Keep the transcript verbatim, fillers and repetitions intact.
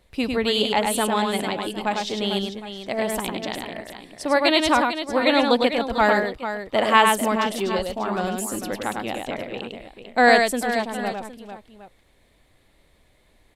puberty as someone that might be questioning their assigned gender. So we're going to talk, we're going to look at the part that has more to do with hormones since we're talking about therapy. Or since we're talking about